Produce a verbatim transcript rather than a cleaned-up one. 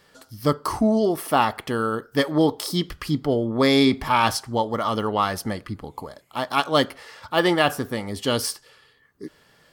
the cool factor that will keep people way past what would otherwise make people quit. I, I like, I think that's the thing, is just